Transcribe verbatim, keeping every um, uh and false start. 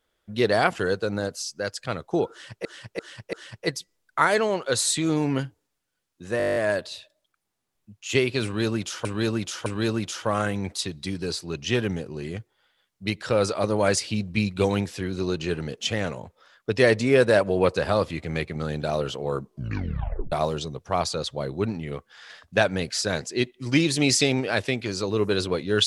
get after it, then that's that's kind of cool. It, it, it's I don't assume that Jake is really, really, really trying to do this legitimately, because otherwise he'd be going through the legitimate channel. But the idea that, well, what the hell, if you can make a million dollars or dollars in the process, why wouldn't you? That makes sense. It leaves me seeing, I think, is a little bit as what you're